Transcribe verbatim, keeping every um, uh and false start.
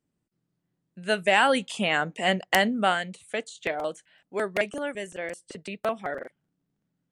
The Valley Camp and Edmund Fitzgerald were regular visitors to Depot Harbor.